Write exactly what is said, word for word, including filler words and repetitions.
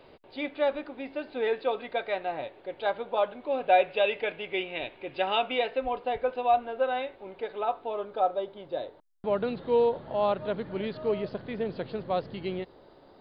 Chief traffic officer Suhail Chaudhary का कहना है कि ट्रैफिक वार्डन को हिदायत जारी कर दी गई है कि जहां भी ऐसे मोटरसाइकिल सवार नजर आए उनके खिलाफ फौरन कार्रवाई की जाए। वार्डन्स को और ट्रैफिक पुलिस को ये सख्ती से इंस्ट्रक्शंस पास की गई हैं